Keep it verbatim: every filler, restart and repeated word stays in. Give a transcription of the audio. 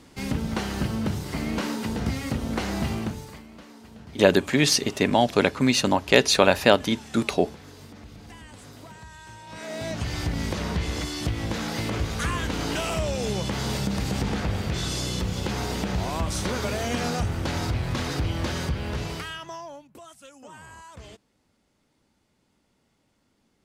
Il a de plus été membre de la commission d'enquête sur l'affaire dite d'Outreau.